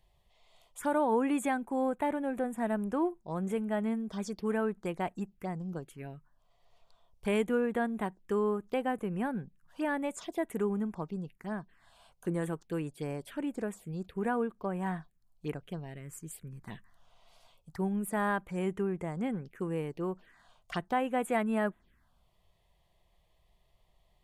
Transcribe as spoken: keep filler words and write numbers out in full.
서로 어울리지 않고 따로 놀던 사람도 언젠가는 다시 돌아올 때가 있다는 거지요. 배 돌던 닭도 때가 되면 회 안에 찾아 들어오는 법이니까 그 녀석도 이제 철이 들었으니 돌아올 거야, 이렇게 말할 수 있습니다. 동사 배 돌다는 그 외에도 가까이 가지 아니하고